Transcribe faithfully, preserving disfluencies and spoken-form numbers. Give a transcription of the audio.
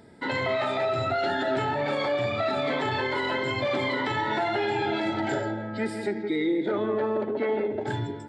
किसके रोके